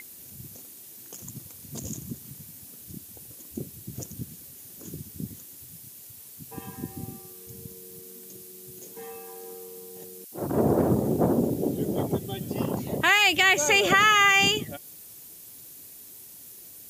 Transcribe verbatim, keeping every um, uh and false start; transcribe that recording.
Hi guys, say hi.